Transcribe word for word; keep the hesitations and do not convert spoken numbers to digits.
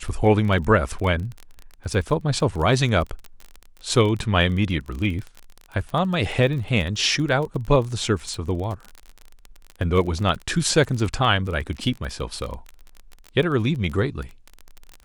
withholding my breath when, as I felt myself rising up, so, to my immediate relief, I found my head and hands shoot out above the surface of the water. And though it was not two seconds of time that I could keep myself so, yet it relieved me greatly.